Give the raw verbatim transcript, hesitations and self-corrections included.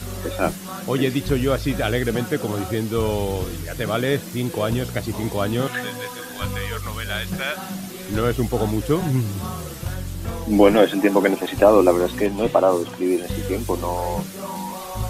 Esa. Hoy he dicho yo así alegremente, como diciendo, ya te vale, cinco años, casi cinco años desde tu anterior novela esta. ¿No es un poco mucho? Bueno, es el tiempo que he necesitado. La verdad es que no he parado de escribir en este tiempo. No,